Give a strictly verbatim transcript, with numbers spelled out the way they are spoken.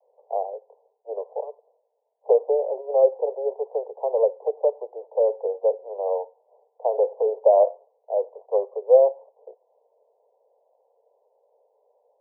uh, uniform. So, so you know, it's going to be interesting to kind of like catch up with these characters that, you know, kind of phased out as the story progressed.